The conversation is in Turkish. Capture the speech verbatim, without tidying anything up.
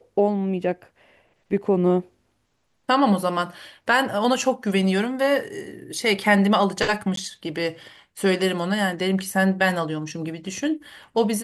olmayacak bir konu. Tamam o zaman. Ben ona çok güveniyorum ve e, şey kendimi alacakmış gibi söylerim ona. Yani derim ki sen ben alıyormuşum gibi düşün. O bizi